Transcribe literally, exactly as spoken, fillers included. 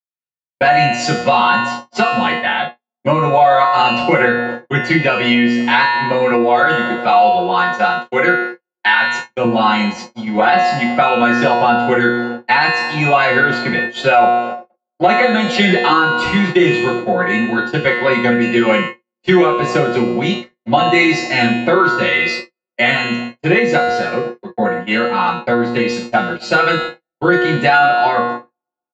Betting Savant, something like that. Monawara on Twitter with two W's, at Monawara. You can follow the lines on Twitter, at the Lines U S. And you can follow myself on Twitter, at Eli Herskovich. So, like I mentioned on Tuesday's recording, we're typically going to be doing two episodes a week, Mondays and Thursdays. And today's episode, recorded here on Thursday, September seventh, breaking down our